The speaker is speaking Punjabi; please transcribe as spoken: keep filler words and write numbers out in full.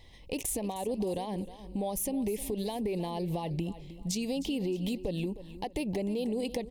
ਇੱਕ ਸਮਾਰੋਹ ਦੌਰਾਨ ਮੌਸਮ ਦੇ ਫੁੱਲਾਂ ਦੇ ਨਾਲ ਵਾਢੀ, ਜਿਵੇਂ ਕਿ ਰੇਗੀ ਪੱਲੂ ਅਤੇ ਗੰਨੇ ਨੂੰ ਇਕੱਠੇ